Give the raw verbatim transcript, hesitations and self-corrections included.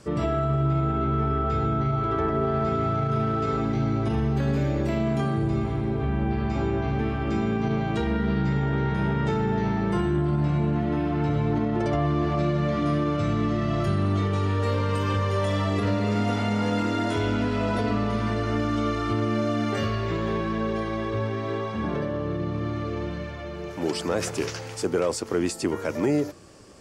Муж Насти собирался провести выходные